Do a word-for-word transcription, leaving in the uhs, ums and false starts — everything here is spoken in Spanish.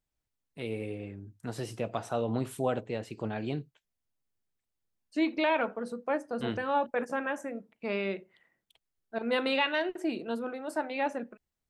Eh, no sé si te ha pasado muy fuerte así con alguien. Sí, claro, por supuesto. O sea, Mm. tengo personas en que... Mi amiga Nancy, nos volvimos amigas el